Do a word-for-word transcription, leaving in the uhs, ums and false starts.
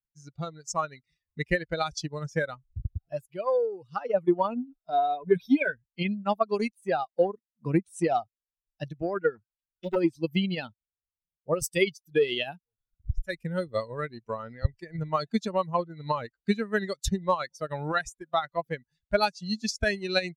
This is a permanent signing. Michele Pelacci, buonasera. Let's go. Hi, everyone. Uh, we're here in Nova Gorizia, or Gorizia, at the border, Italy, Slovenia. What a stage today, yeah? It's taking over already, Brian. I'm getting the mic. Good job I'm holding the mic. Good job I've only got two mics so I can wrest it back off him. Pelacci, you just stay in your lane.